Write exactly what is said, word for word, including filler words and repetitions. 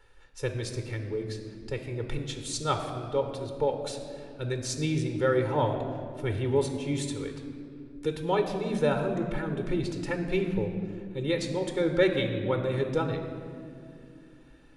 said Mister Kenwigs, taking a pinch of snuff from the doctor's box and then sneezing very hard, for he wasn't used to it, that might leave their hundred pound apiece to ten people, and yet not go begging when they had done it.